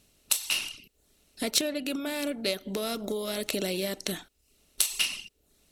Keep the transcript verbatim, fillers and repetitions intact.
Acholi gimaro dek boo agura ki layata.